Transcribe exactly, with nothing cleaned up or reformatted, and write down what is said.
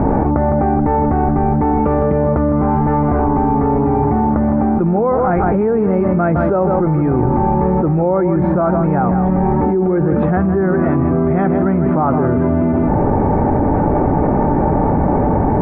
The more I alienate myself from you, the more you sought me out. You were the tender and pampering father